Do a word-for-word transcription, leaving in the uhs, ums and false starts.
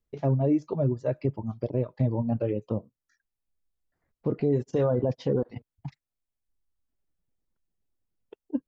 A una disco me gusta que pongan perreo, que pongan reggaetón, porque se baila chévere.